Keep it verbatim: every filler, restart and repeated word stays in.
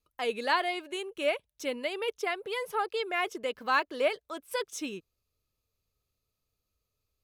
अगिला रविदिनकेँ चेन्नईमे champions hockey match देखबाक लेल उत्सुक छी।